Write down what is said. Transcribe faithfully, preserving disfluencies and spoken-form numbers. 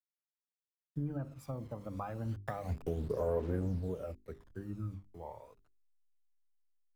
New episodes of the Byron Chronicles are available at the creator's blog.